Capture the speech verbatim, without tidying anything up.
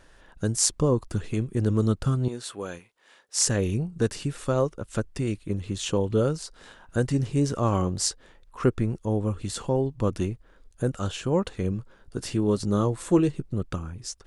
and spoke to him in a monotonous way, saying that he felt a fatigue in his shoulders and in his arms, creeping over his whole body, and assured him that he was now fully hypnotized.